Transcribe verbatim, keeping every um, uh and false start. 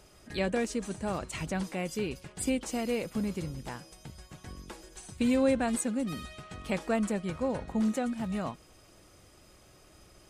여덟 시부터 자정까지 세 차례 보내드립니다. 비오에이 방송은 객관적이고 공정하며